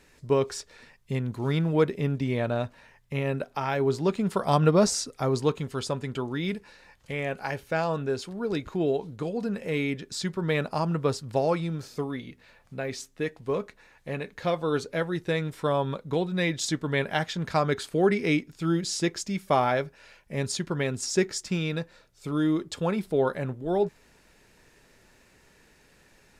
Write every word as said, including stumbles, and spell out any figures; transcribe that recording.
books in Greenwood, Indiana. And I was looking for omnibus. I was looking for something to read. And I found this really cool Golden Age Superman Omnibus Volume three. Nice thick book. And it covers everything from Golden Age Superman Action Comics forty-eight through sixty-five and Superman sixteen through twenty-four and World